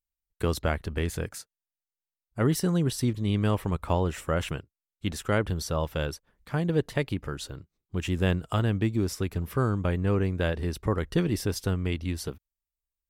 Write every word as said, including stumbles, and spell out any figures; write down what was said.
Goes back to basics. I recently received an email from a college freshman. He described himself as kind of a techie person, which he then unambiguously confirmed by noting that his productivity system made use of